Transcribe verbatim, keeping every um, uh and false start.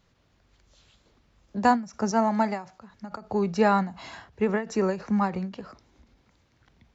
дана сказала малявка на какую диана превратила их в маленьких